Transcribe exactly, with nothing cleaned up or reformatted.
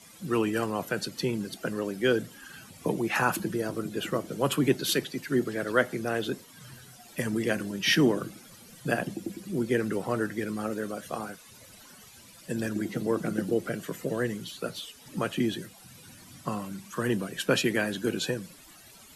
really young offensive team that's been really good, but we have to be able to disrupt them. Once we get to sixty-three, we got to recognize it, and we got to ensure that we get them to one hundred to get them out of there by five. And then we can work on their bullpen for four innings. That's much easier um, for anybody, especially a guy as good as him.